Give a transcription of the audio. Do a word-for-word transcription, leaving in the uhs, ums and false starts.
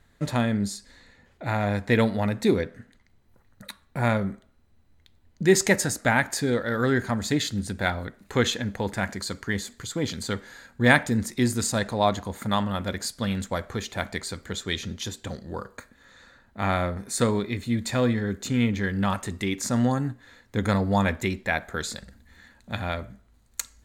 sometimes uh, they don't want to do it. Um, this gets us back to earlier conversations about push and pull tactics of persuasion. So reactance is the psychological phenomena that explains why push tactics of persuasion just don't work. Uh, so if you tell your teenager not to date someone, they're going to want to date that person. Uh,